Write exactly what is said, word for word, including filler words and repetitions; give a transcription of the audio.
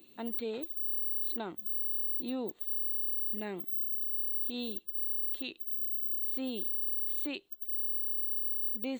అంటే స్నం, యు నం, హి కి, సి సి, దిస్